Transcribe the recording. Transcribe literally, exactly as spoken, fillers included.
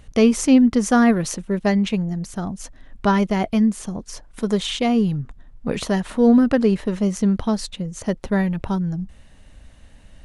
They seemed desirous of revenging themselves by their insults for the shame which their former belief of his impostures had thrown upon them.